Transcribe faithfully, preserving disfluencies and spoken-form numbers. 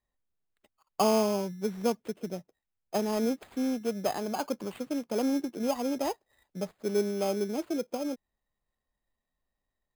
آه، بالضبط كده. أنا نِفْسي جدًا أنا بقى كنت باشوف الكلام اللي أنتِ بتقولي لي عليه ده، بس لل للناس اللي بتعمل